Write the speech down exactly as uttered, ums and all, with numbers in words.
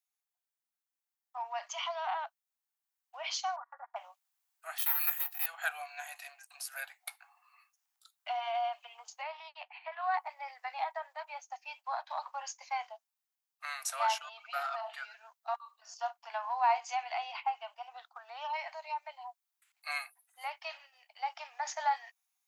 هو دي حاجة وحشة وحاجة حلوة. وحشة من ناحية ايه وحلوة من ناحية ايه بالنسبة لك؟ آه بالنسبة لي حلوة ان البني ادم ده بيستفيد بوقته اكبر استفادة. امم سواء يعني شغل بقى او كده. اه بالظبط، لو هو عايز يعمل اي حاجة بجانب الكلية هيقدر يعملها. امم لكن لكن مثلا